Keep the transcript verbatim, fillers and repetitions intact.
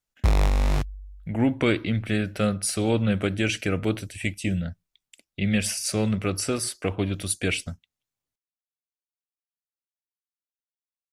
Группа имплементационной поддержки работает эффективно, и межинституциональный процесс проходит успешно.